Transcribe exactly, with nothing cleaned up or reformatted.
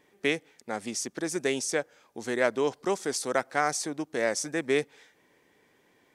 P, na vice-presidência, o vereador professor Acácio, do P S D B,